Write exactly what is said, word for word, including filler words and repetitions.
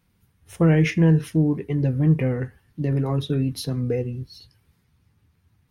For additional food in the winter, they will also eat some berries.